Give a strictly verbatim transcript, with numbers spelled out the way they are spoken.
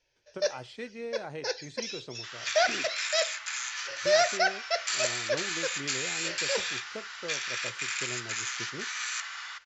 तर असे जे आहेत तिसरी कसम होता हे असे नऊ लेख लिहिले आणि त्याचं पुस्तक प्रकाशित केलं मॅजेस्टिकने.